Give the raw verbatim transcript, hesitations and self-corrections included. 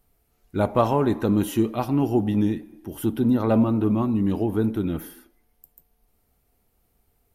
La parole est à Monsieur Arnaud Robinet, pour soutenir l'amendement numéro vingt-neuf.